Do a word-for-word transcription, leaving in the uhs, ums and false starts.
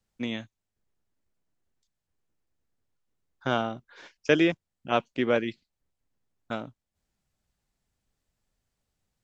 नहीं है। हाँ। चलिए, आपकी बारी। हाँ।